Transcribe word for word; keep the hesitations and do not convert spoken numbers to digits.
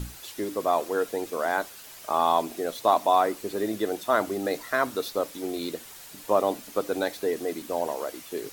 scoop about where things are at. Um, you know, stop by, because at any given time we may have the stuff you need, but on, but the next day it may be gone already too.